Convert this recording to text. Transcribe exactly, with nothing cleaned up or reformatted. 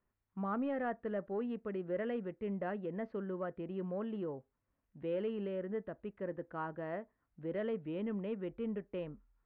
மாமியாராத்துல போய் இப்படி விரலை வெட்டிண்டா என்ன சொல்லுவா தெரியுமோ இல்லையோ? வேலையிலேருந்து தப்பிக்கிறதுக்காக விரலை வேணும்னே வெட்டிண்டுட்டேன்.